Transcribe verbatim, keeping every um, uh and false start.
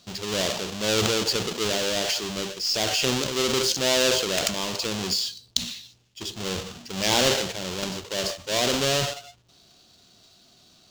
and to look. With molding, typically I will actually make the section a little bit smaller so that mountain is just more dramatic and kind of runs across the bottom there.